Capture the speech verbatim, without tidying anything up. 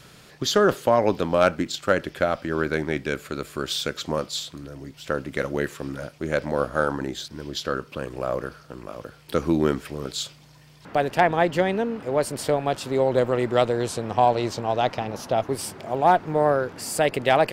We sort of followed the Mod Beats, tried to copy everything they did for the first six months, and then we started to get away from that. We had more harmonies, and then we started playing louder and louder. The Who influence. By the time I joined them, it wasn't so much the old Everly Brothers and Hollies and all that kind of stuff. It was a lot more psychedelic.